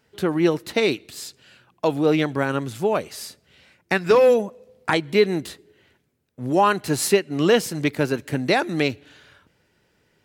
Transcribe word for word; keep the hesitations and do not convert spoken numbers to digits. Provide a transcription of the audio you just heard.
to reel tapes of William Branham's voice. And though I didn't want to sit and listen because it condemned me,